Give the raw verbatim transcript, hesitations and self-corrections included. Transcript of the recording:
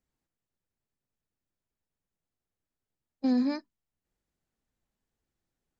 Ừ hứ.